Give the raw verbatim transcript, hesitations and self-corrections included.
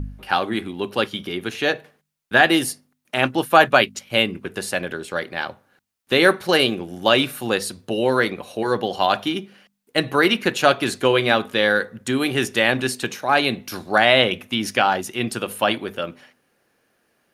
Calgary who looked like he gave a shit. That is amplified by ten with the Senators right now. They are playing lifeless, boring, horrible hockey. And Brady Tkachuk is going out there doing his damnedest to try and drag these guys into the fight with them.